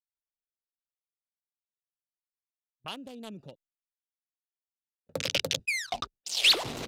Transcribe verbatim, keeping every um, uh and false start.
バンダイナムコ